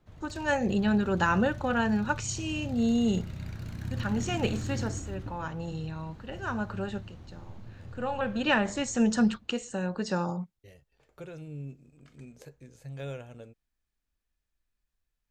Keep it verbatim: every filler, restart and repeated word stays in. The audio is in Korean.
소중한 인연으로 남을 거라는 확신이 그 당시에는 있으셨을 거 아니에요. 그래서 아마 그러셨겠죠. 그런 걸 미리 알 수 있으면 참 좋겠어요. 그죠? 예. 그런 세- 생각을 하는